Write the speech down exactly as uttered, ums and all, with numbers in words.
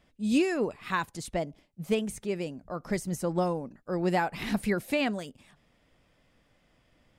You have to spend Thanksgiving or Christmas alone or without half your family.